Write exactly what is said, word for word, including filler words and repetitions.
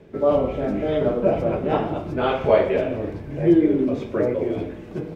Bottle of champagne. Not quite yet. Thank you. A sprinkle.